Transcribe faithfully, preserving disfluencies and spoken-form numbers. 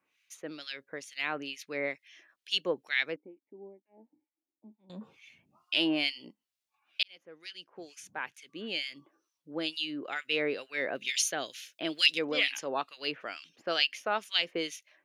similar personalities where people gravitate towards us, Mhm. and and it's a really cool spot to be in when you are very aware of yourself and what you're willing Yeah. to walk away from. So like soft life is